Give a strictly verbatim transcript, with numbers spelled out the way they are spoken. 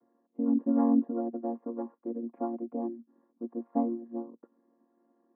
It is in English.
He went around to where the vessel rested and tried again, with the same result.